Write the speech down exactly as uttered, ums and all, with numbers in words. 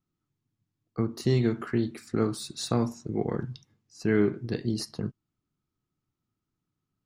Otsego Creek flows southward through the eastern part.